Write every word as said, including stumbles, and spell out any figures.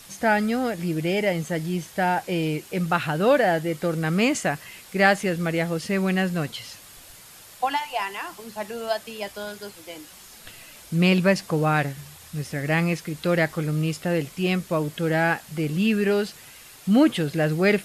Castaño, librera, ensayista, eh, embajadora de Tornamesa. Gracias, María José. Buenas noches. Hola, Diana. Un saludo a ti y a todos los oyentes. Melba Escobar, nuestra gran escritora, columnista del Tiempo, autora de libros, muchos, Las huérfanas.